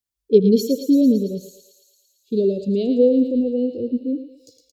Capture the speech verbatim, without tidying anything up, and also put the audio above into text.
eben nicht so fühlen, also dass viele Leute mehr wollen von der Welt irgendwie.